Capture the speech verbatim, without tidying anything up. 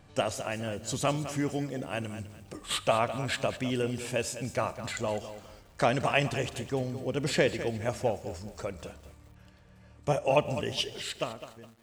dass eine Zusammenführung in einem starken, stabilen, festen Gartenschlauch keine Beeinträchtigung oder Beschädigung hervorrufen könnte. Bei ordentlich stark